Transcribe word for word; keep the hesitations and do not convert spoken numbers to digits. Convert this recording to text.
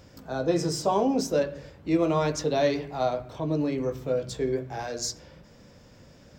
Uh, these are songs that you and I today uh, commonly refer to as